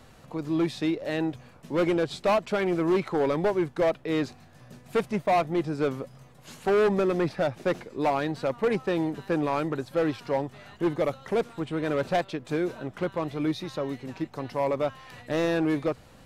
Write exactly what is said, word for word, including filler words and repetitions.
with Lucy, and we're going to start training the recoil. And what we've got is fifty-five meters of four millimeter thick line, so a pretty thin thin line, but it's very strong. We've got a clip which we're going to attach it to and clip onto Lucy so we can keep control of her, and we've got